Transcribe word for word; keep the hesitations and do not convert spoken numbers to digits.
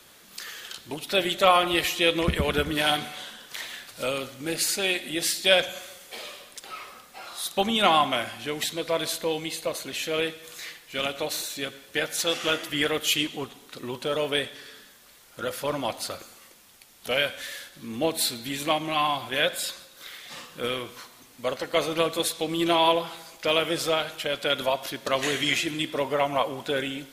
Buďte vítáni ještě jednou i ode mě. My si jistě vzpomínáme, že už jsme tady z toho místa slyšeli, že letos je pět set let výročí od Lutherovy reformace. To je moc významná věc. Barta Kazedel to vzpomínal, televize Č T dva připravuje výživný program na úterý,